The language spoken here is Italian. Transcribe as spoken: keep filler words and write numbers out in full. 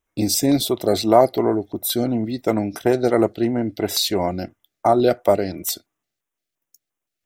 In senso traslato la locuzione invita a non credere alla prima impressione, alle apparenze.